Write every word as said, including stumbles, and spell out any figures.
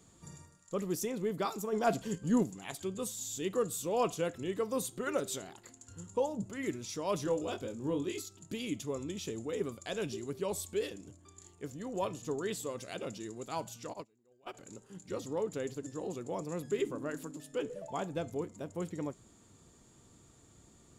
But it seems we've gotten something magic. You've mastered the secret sword technique of the spin attack. Hold B to charge your weapon. Release B to unleash a wave of energy with your spin. If you want to research energy without charging your weapon, just rotate the controls at once and press B for a very first spin. Why did that voice that voice become like